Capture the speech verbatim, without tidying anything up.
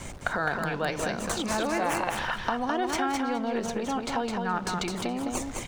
currently licensed. A lot of times you'll notice we don't tell you not to do things.